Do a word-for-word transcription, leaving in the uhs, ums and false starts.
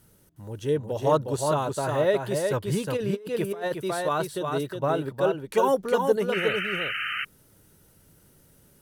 मुझे बहुत गुस्सा आता है कि सभी के लिए किफ़ायती स्वास्थ्य देखभाल विकल्प क्यों उपलब्ध नहीं हैं।